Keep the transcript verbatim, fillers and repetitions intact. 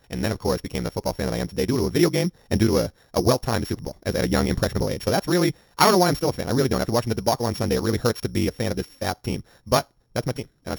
and then, of course, became the football fan that I am today due to a video game and due to a, a well-timed Super Bowl at a young, impressionable age. So that's really, I don't know why I'm still a fan. I really don't. After watching the debacle on Sunday, it really hurts to be a fan of this fat team. But that's my team, and I'm